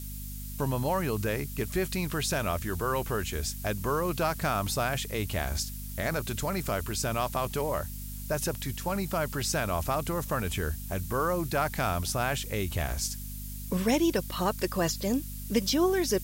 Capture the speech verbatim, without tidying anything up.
For Memorial Day, get fifteen percent off your Burrow purchase at burrow.com slash ACAST and up to twenty-five percent off outdoor. That's up to twenty-five percent off outdoor furniture at burrow.com slash ACAST. Ready to pop the question? The jewelers at